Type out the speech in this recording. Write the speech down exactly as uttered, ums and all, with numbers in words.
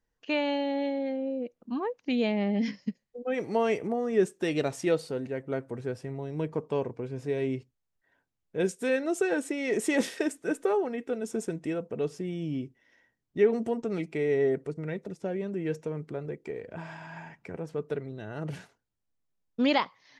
Que muy bien. Muy, muy, muy, este, gracioso el Jack Black, por si así, muy, muy cotorro, por si así ahí. Este, no sé, sí, sí, es- es- estaba bonito en ese sentido, pero sí, llegó un punto en el que, pues, mi hermanito lo estaba viendo y yo estaba en plan de que, ah, ¿qué horas va a terminar? Mira.